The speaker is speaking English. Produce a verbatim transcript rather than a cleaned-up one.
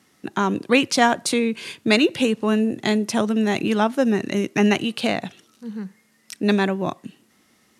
Um, reach out to many people and, and tell them that you love them and, and that you care, mm-hmm. no matter what.